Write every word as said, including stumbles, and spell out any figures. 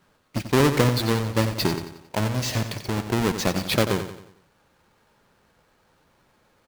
Before guns were invented, armies had to throw bullets at each other.